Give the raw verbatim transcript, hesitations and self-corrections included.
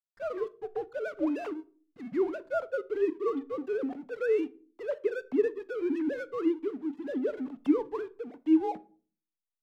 Carlos toca la bola y vio una carta al presidente de Monterrey en la que refiere que está eliminado y que Luis Celaya renunció por este motivo.